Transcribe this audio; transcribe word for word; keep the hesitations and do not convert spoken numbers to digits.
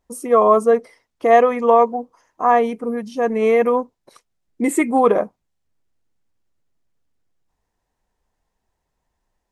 ansiosa, quero ir logo aí para o Rio de Janeiro. Me segura.